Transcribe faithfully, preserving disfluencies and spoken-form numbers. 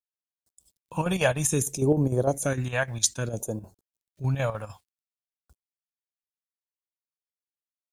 Hori ari zaizkigu migratzaileak bistaratzen, une oro.